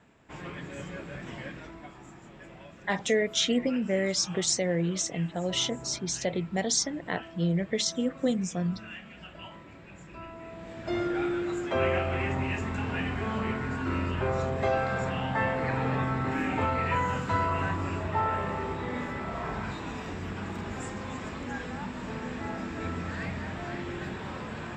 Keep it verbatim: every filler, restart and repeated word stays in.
After achieving various bursaries and fellowships, he studied medicine at the University of Queensland.